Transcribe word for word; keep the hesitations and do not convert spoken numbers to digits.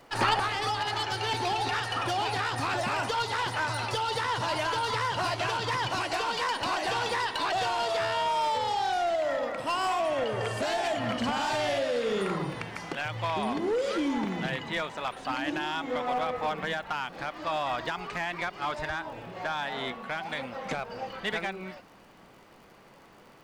ในเที่ยวสลับสายน้ำปรากฏว่าพรพญาตากครับก็ย้ำแค้นครับเอาชนะได้อีกครั้งหนึ่งครับนี่เป็นการ